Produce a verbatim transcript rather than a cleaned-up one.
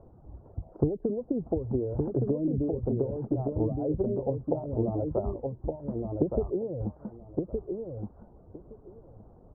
So what you're looking for here so is going to be if the door is not rising or falling on itself. If it is, if it is,